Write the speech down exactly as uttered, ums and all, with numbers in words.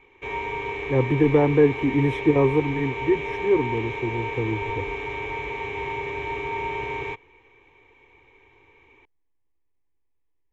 Ya bir de ben belki ilişkiye hazır mıyım diye düşünüyorum böyle şeyleri tabii ki de.